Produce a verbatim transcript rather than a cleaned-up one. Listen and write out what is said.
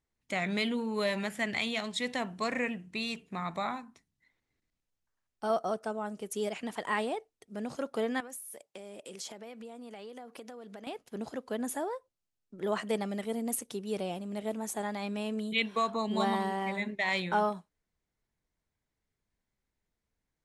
تعملوا مثلا اي انشطة بره البيت مع بعض؟ اه اه طبعا كتير. احنا في الاعياد بنخرج كلنا، بس آه الشباب يعني العيله وكده والبنات بنخرج كلنا سوا لوحدنا من غير الناس الكبيره، يعني من غير مثلا عمامي غير بابا و وماما والكلام ده، ايوه. اه